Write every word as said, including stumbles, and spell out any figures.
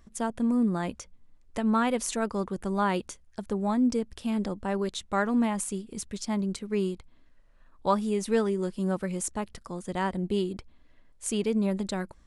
puts out the moonlight that might have struggled with the light of the one dip candle by which Bartle Massey is pretending to read, while he is really looking over his spectacles at Adam Bede, seated near the dark